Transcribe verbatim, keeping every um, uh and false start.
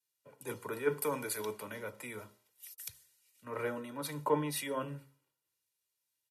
del proyecto donde se votó negativa. Nos reunimos en comisión